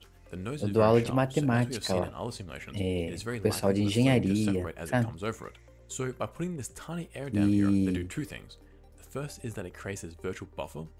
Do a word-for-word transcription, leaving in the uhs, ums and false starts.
Eu dou aula de matemática lá, é, pessoal de engenharia, sabe? So by putting this tiny air down here, they do two things. The first is that it creates this virtual buffer